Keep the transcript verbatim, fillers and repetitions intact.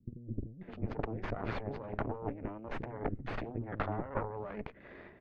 police officer, like, well, you know, unless they're stealing your car or, like,